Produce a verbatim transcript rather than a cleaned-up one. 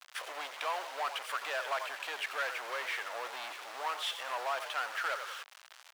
we don't want to forget, like your kid's graduation or the once-in-a-lifetime trip.